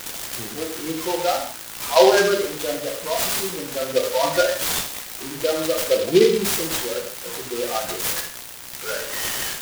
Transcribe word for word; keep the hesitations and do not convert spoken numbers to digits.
वो एक होगा however in terms of processing, in terms of context, in terms of the way these things work, they are different. Right.